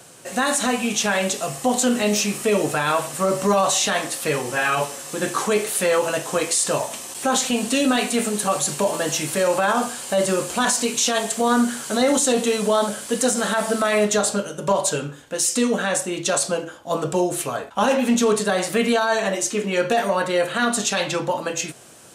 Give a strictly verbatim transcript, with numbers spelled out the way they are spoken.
That's how you change a bottom entry fill valve for a brass shanked fill valve with a quick fill and a quick stop. Flush King do make different types of bottom entry fill valve. They do a plastic shanked one, and they also do one that doesn't have the main adjustment at the bottom but still has the adjustment on the ball float. I hope you've enjoyed today's video and it's given you a better idea of how to change your bottom entry